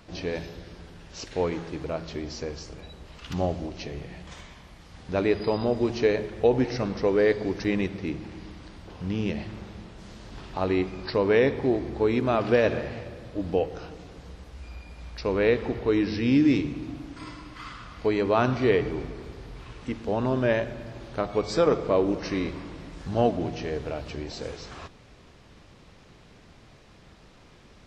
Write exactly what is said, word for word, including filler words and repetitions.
će spojiti, braćo i sestre. Moguće je. Da li je to moguće običnom čoveku učiniti? Nije. Ali čoveku koji ima vere u Boga, čoveku koji živi po evanđelju i po onome kako crkva uči, moguće je, braćo i sestre.